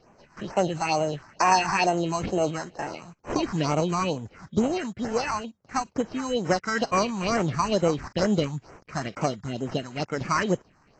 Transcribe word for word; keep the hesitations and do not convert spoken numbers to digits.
six hundred dollars. I had an emotional breakdown. He's not alone. B N P L helped to fuel record online holiday spending. Credit card debt is at a record high with